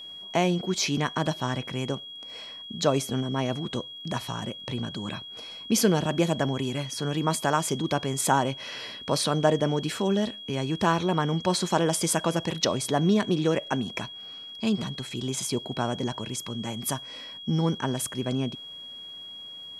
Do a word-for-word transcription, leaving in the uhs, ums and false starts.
È in cucina ad affare, credo. Joyce non ha mai avuto da fare prima d'ora. Mi sono arrabbiata da morire, sono rimasta là seduta a pensare. Posso andare da Maudie Fowler e aiutarla, ma non posso fare la stessa cosa per Joyce, la mia migliore amica. E intanto Phyllis si occupava della corrispondenza, non alla scrivania di